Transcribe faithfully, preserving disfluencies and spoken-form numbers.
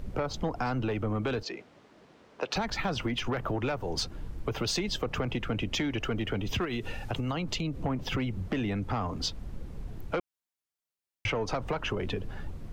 personal and labour mobility. The tax has reached record levels, with receipts for twenty twenty-two to twenty twenty-three at nineteen point three billion pounds. Thresholds have fluctuated.